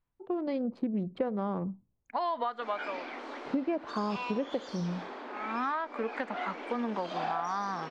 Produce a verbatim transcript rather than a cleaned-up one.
돈인 집이 있잖아. 어, 맞아, 맞아. 그게 다 기백세포네. 아, 그렇게 다 바꾸는 거구나.